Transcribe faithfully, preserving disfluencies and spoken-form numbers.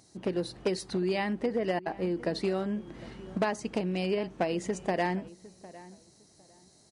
que los estudiantes de la educación básica y media del país estarán